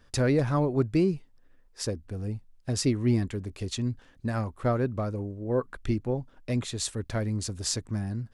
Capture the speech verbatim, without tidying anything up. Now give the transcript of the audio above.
"Tell you how it would be?" said Billy, as he re-entered the kitchen, now crowded by the work people, anxious for tidings of the sick man.